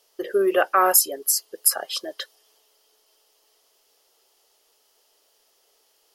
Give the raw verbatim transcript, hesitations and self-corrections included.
Höhle Asiens bezeichnet.